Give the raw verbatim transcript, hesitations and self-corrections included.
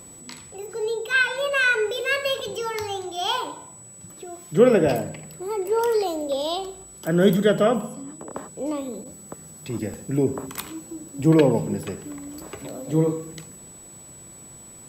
इसको निकालिए ना, हम बिना देखे जोड़ लेंगे। जोड़ लगा है? हाँ जोड़ लेंगे। और नहीं जुटा तब? नहीं। ठीक है लो जोड़ो अब अपने से जोड़ो।